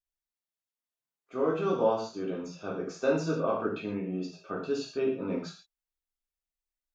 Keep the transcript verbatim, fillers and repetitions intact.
Georgia law students have extensive opportunities to participate in extracurricular activities.